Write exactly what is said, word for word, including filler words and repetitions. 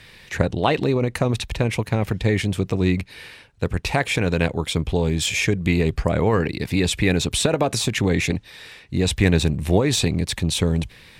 tread lightly when it comes to potential confrontations with the league. The protection of the network's employees should be a priority. If E S P N is upset about the situation, E S P N isn't voicing its concerns.